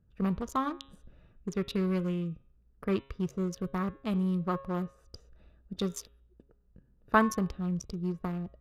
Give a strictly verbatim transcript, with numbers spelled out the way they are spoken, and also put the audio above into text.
instrumental songs. These are two really great pieces without any vocalists, which is fun sometimes to use that